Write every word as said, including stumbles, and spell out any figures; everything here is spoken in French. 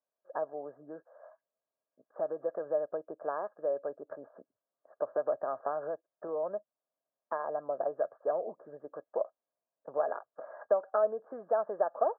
à vos yeux, ça veut dire que vous n'avez pas été clair, que vous n'avez pas été précis. C'est pour ça que votre enfant retourne à la mauvaise option ou qu'il ne vous écoute pas. Voilà. Donc, en utilisant ces approches,